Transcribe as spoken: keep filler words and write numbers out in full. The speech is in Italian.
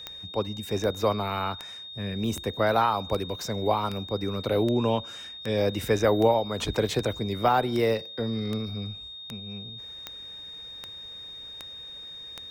un po' di difese a zona eh, miste qua e là, un po' di box and one, un po' di uno tre uno, eh, difese a uomo, eccetera, eccetera, quindi varie... Um, um,